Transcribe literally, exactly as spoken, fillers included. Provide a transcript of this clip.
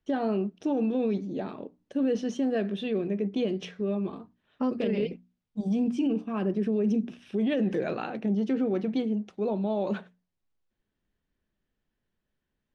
像做梦一样。特别是现在不是有那个电车吗？哦，我感觉对，已经进化的，就是我已经不认得了，感觉就是我就变成土老帽了。